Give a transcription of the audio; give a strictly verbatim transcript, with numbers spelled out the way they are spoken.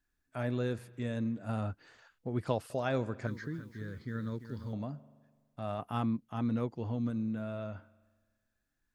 I live in uh, what we call flyover country uh, here in Oklahoma. Uh, I'm I'm an Oklahoman uh,